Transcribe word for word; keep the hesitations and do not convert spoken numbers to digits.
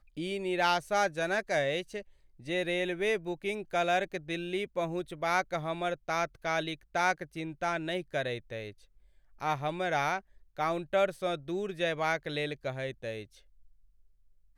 ई निराशाजनक अछि जे रेलवे बुकिंग क्लर्क दिल्ली पहुँचबाक हमर तात्कालिकताक चिन्ता नहि करैत अछि आ हमरा काउंटरसँ दूर जयबाक लेल कहैत अछि।